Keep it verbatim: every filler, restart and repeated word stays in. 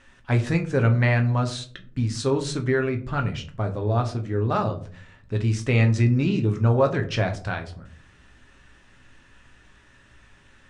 I think that a man must be so severely punished by the loss of your love that he stands in need of no other chastisement.